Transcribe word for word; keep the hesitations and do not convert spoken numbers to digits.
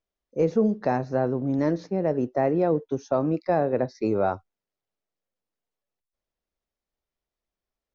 És un cas de dominància hereditària autosòmica agressiva.